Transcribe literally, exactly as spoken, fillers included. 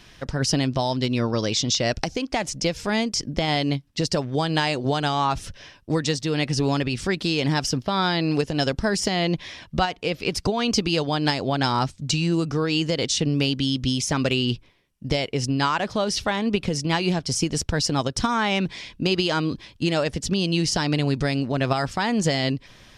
a person involved in your relationship. I think that's different than just a one night, one off. We're just doing it because we want to be freaky and have some fun with another person. But if it's going to be a one night, one off, do you agree that it should maybe be somebody that is not a close friend, because now you have to see this person all the time? Maybe I'm, you know, if it's me and you, Simon, and we bring one of our friends in,